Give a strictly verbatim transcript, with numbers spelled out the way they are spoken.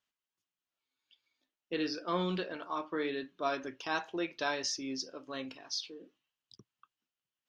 It is owned and operated by the Catholic Diocese of Lancaster.